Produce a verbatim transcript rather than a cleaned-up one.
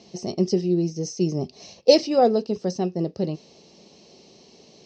and interviewees this season. If you are looking for something to put in